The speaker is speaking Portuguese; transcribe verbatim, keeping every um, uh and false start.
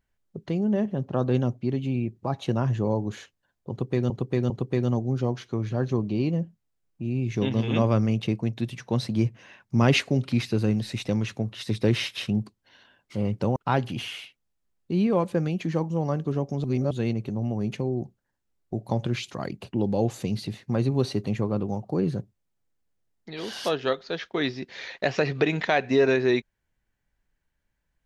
Eu tenho, né, entrado aí na pira de platinar jogos. Então tô pegando, tô pegando, tô pegando alguns jogos que eu já joguei, né? E jogando Uhum. novamente aí com o intuito de conseguir mais conquistas aí no sistema de conquistas da Steam. É, então, Hades. E, obviamente, os jogos online que eu jogo com os amigos aí, né? Que normalmente é o, o Counter-Strike, Global Offensive. Mas e você, tem jogado alguma coisa? Eu só jogo essas coisinhas, essas brincadeiras aí